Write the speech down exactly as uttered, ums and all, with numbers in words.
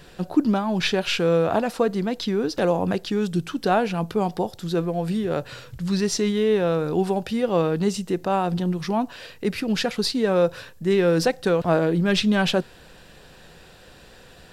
Un coup de main, on cherche euh, à la fois des maquilleuses, alors maquilleuses de tout âge, hein, peu importe, vous avez envie euh, de vous essayer euh, au vampire, euh, n'hésitez pas à venir nous rejoindre. Et puis on cherche aussi euh, des euh, acteurs. Euh, imaginez un château.